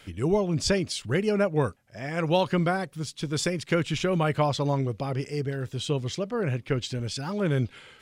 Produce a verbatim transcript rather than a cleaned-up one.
The New Orleans Saints Radio Network. And welcome back to the Saints Coaches Show. Mike Hoss along with Bobby Hebert, the Silver Slipper, and head coach Dennis Allen. And